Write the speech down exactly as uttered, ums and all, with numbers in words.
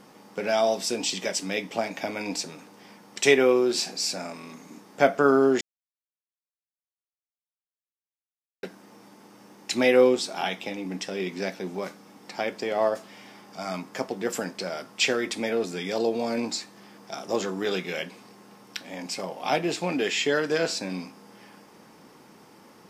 But now all of a sudden she's got some eggplant coming, some potatoes, some peppers, tomatoes. I can't even tell you exactly what type they are. A um, couple different uh, cherry tomatoes, the yellow ones. Uh, those are really good. And so I just wanted to share this and